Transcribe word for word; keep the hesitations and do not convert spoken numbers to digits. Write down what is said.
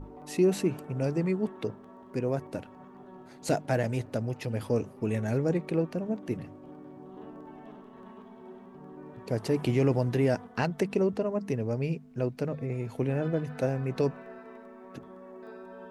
sí o sí, y no es de mi gusto, pero va a estar. O sea, para mí está mucho mejor Julián Álvarez que Lautaro Martínez. ¿Cachai? Que yo lo pondría antes que Lautaro Martínez. Para mí, Lautaro, eh, Julián Álvarez está en mi top